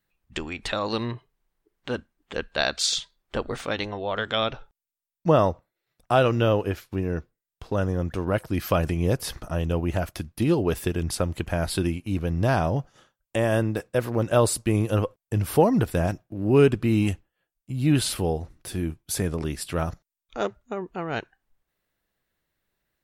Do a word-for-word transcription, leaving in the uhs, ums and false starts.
Do we tell them that, that that's, that we're fighting a water god? Well, I don't know if we're planning on directly fighting it. I know we have to deal with it in some capacity even now, and everyone else being informed of that would be useful, to say the least, Drop. Uh, all right.